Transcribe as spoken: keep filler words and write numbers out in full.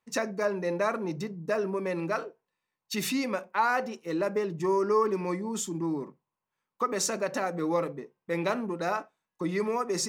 caggal nde darni diddal mumen ngal cifima aadi e label jololi mo Youssou Ndour ko ɓe sagataɓe worɓe ɓe ganduɗa ko yimoɓe